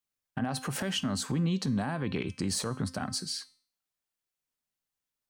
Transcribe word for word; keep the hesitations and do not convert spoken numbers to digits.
And as professionals, we need to navigate these circumstances.